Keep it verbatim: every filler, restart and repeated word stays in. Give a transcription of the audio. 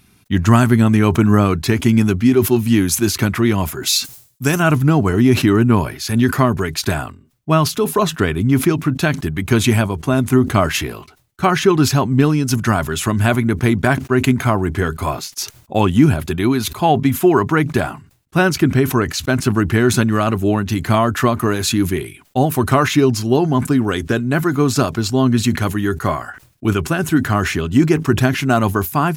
You're driving on the open road, taking in the beautiful views this country offers. Then out of nowhere, you hear a noise and your car breaks down. While still frustrating, you feel protected because you have a plan through CarShield. CarShield has helped millions of drivers from having to pay back-breaking car repair costs. All you have to do is call before a breakdown. Plans can pay for expensive repairs on your out-of-warranty car, truck, or S U V. All for CarShield's low monthly rate that never goes up as long as you cover your car. With a plan through CarShield, you get protection on over five